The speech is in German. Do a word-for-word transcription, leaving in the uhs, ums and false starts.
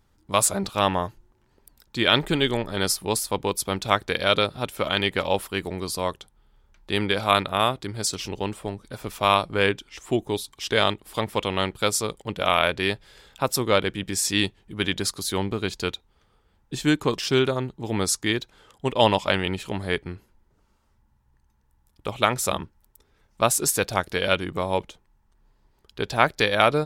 Was ein Drama. Die Ankündigung eines Wurstverbots beim Tag der Erde hat für einige Aufregung gesorgt. Neben der H N A, dem Hessischen Rundfunk, F F H, Welt, Focus, Stern, Frankfurter Neuen Presse und der A R D hat sogar der B B C über die Diskussion berichtet. Ich will kurz schildern, worum es geht und auch noch ein wenig rumhaten. Doch langsam. Was ist der Tag der Erde überhaupt? Der Tag der Erde